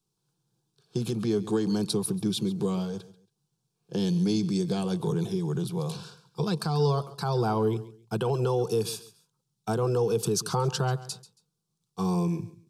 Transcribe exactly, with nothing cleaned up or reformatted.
he can be a great mentor for Deuce McBride and maybe a guy like Gordon Hayward as well. I like Kyle, Kyle Lowry. I don't know if I don't know if his contract um,